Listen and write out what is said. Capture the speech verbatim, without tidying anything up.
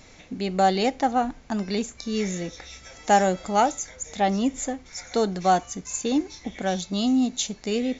Биболетова, английский язык, второй класс, страница сто двадцать семь, упражнение четыре